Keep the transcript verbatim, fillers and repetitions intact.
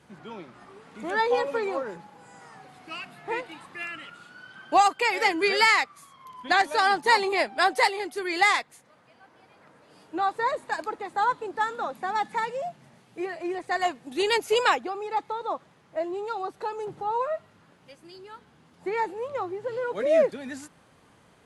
He's doing. He's We're not here for you. Orders. Stop speaking huh? Spanish. Well, okay, hey, then relax. Hey. That's what I'm telling him. I'm telling him to relax. No sé, está, porque estaba pintando, estaba tagging y, y se le vino encima. Yo miré todo. El niño was coming forward. ¿Es niño? Sí, es niño. He's a little kid. What are you doing? This is